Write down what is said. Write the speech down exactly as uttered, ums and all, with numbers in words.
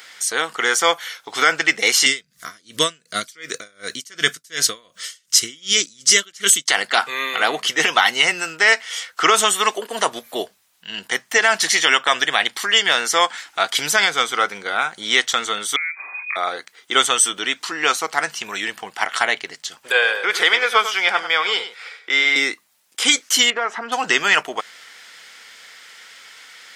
있어요. 그래서 구단들이 내심 아, 이번 아, 트레이드 아, 이 차 드래프트에서 제이의 이재학을 찾을 수 있지 않을까라고 음. 기대를 많이 했는데 그런 선수들은 꽁꽁 다 묶고 음, 베테랑 즉시 전력감들이 많이 풀리면서 아, 김상현 선수라든가 이해천 선수 아, 이런 선수들이 풀려서 다른 팀으로 유니폼을 바로 갈아입게 됐죠. 네. 그리고 재밌는 선수 중에 한 명이 이 케이티가 삼성을 네 명이나 뽑아.